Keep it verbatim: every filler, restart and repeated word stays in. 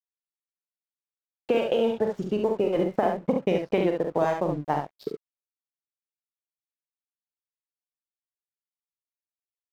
¿Qué específico quieres saber que yo te pueda contar?